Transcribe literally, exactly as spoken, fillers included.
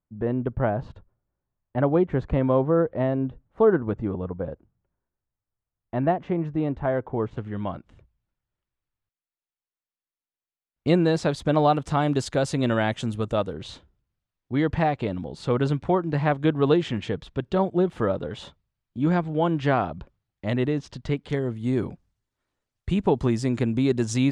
been depressed, and a waitress came over and flirted with you a little bit. And that changed the entire course of your month. In this, I've spent a lot of time discussing interactions with others. We are pack animals, so it is important to have good relationships, but don't live for others. You have one job, and it is to take care of you. People-pleasing can be a disease